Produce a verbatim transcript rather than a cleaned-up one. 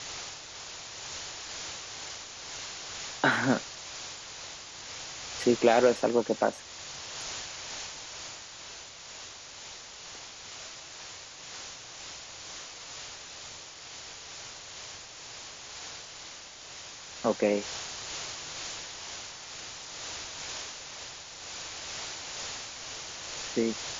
Sí, claro, es algo que pasa. Okey. Sí.